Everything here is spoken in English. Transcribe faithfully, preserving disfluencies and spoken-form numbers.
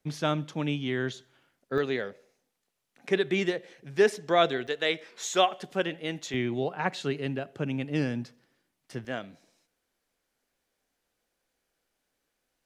some twenty years earlier. Could it be that this brother that they sought to put an end to will actually end up putting an end to them?